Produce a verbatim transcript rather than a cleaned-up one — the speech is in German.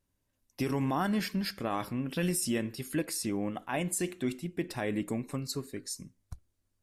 Die romanischen Sprachen realisieren die Flexion einzig durch die Beteiligung von Suffixen.